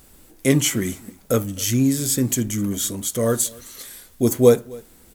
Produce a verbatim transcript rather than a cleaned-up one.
entry of Jesus into Jerusalem starts with what